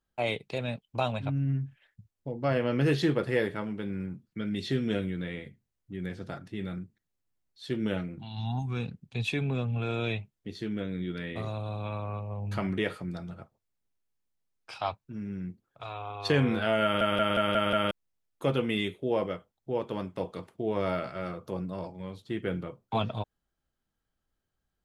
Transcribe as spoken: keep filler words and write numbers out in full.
ไอ้ได้ไหมบ้างไหมครับอืมผมไปมันไม่ใช่ชื่อประเทศครับมันเป็นมันมีชื่อเมืองอยู่ในอยู่ในสถานที่นั้นชื่อเมืองอ๋อเป็นเป็นชื่อเมืองเลยมีชื่อเมืองอยู่ในเอ่อคำเรียกคำนั้นนะครับครับอืมเอ่เช่นอเอ่อก็จะมีขั้วแบบขั้วตะวันตกกับขั้วเอ่อตะวันออกเนอะที่เป็นแบบตะวันออก